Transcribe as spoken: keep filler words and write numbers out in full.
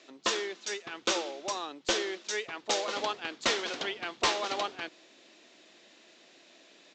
One, two, three, and four. One, two, three, and four, and a one, and two, and a three, and four, and a one, and